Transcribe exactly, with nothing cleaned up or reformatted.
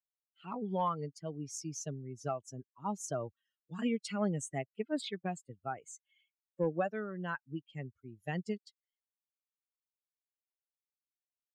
How long until we see some results? And also, while you're telling us that, give us your best advice for whether or not we can prevent it